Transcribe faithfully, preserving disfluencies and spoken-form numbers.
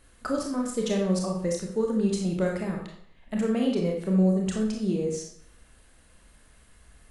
Quartermaster-General's office before the mutiny broke out, and remained in it for more than twenty years.